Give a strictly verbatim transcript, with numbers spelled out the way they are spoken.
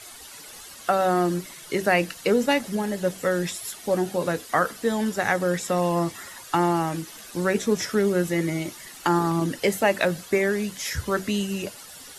Um, it's like it was like one of the first quote unquote like art films I ever saw. Um, Rachel True is in it. Um, it's like a very trippy